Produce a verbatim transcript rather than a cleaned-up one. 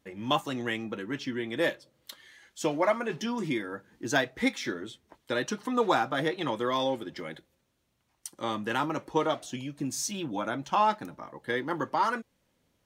a muffling ring, but a Ritchie ring it is. So what I'm going to do here is I have pictures that I took from the web. I had, you know, they're all over the joint. Um, that I'm going to put up so you can see what I'm talking about, okay? Remember, bottom